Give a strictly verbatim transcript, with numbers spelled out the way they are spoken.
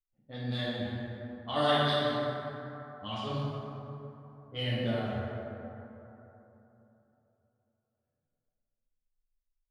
And then, all right, then, awesome. And uh,